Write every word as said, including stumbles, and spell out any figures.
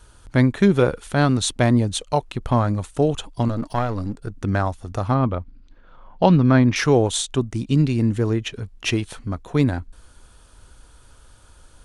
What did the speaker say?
Vancouver found the Spaniards occupying a fort on an island at the mouth of the harbour. On the main shore stood the Indian village of Chief Maquinna.